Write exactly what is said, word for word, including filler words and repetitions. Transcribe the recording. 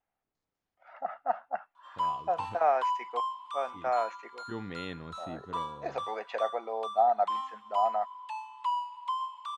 Tra l'altro. Fantastico, Sì, fantastico. più o meno sì, Dai. però Io sapevo che c'era quello Dana, Vincent Dana.